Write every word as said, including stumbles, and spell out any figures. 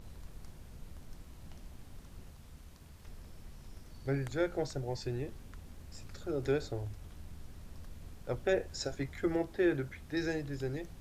Bah, j'ai déjà commencé à me renseigner. C'est très intéressant. Après, ça fait que monter depuis des années et des années.